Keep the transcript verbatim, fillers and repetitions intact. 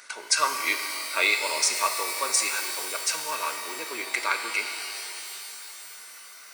同參與喺俄羅斯發動軍事行動入侵烏克蘭滿一個月嘅大背景。